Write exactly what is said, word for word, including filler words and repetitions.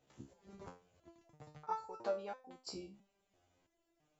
охота в Якутии.